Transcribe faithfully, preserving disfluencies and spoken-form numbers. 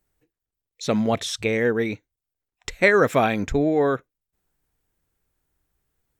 somewhat scary, terrifying tour.